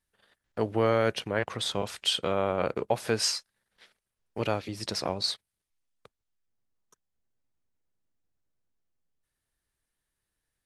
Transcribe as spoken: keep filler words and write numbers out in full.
Word, Microsoft, äh, Office oder wie sieht das aus?